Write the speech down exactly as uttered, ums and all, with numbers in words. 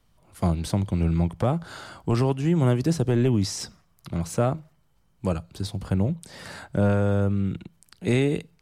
Enfin, il me semble qu'on ne le manque pas. Aujourd'hui, mon invité s'appelle Lewis. Alors ça, voilà, c'est son prénom. Euh, et